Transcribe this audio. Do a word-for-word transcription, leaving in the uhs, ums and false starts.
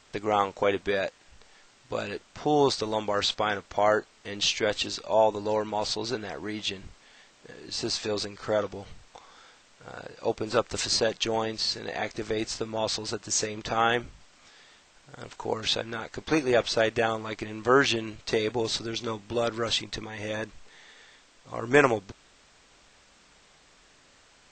the ground quite a bit, but it pulls the lumbar spine apart and stretches all the lower muscles in that region. It just feels incredible. Uh, it opens up the facet joints and it activates the muscles at the same time. Of course, I'm not completely upside down like an inversion table, so there's no blood rushing to my head, or minimal